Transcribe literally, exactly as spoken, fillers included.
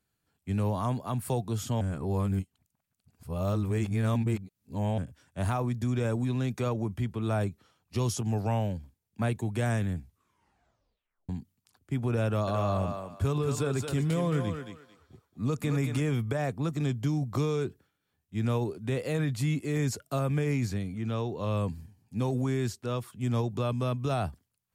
You know, I'm I'm focused on or for us, you know, I'm big on and how we do that. We link up with people like Joseph Marone, Michael Guinan, um, people that are uh, pillars, pillars of the, of the community, community, looking, looking to give back, looking to do good. You know, their energy is amazing. You know, um, no weird stuff. You know, blah blah blah.